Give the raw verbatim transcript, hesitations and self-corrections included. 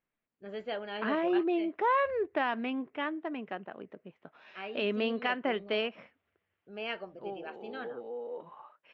No sé si alguna vez lo ¡Ay, me jugaste. encanta! Me encanta, me encanta. Uy, toqué esto. Ahí Eh, me sí le encanta el T E G. pusimos mega competitiva, si no, no. Oh.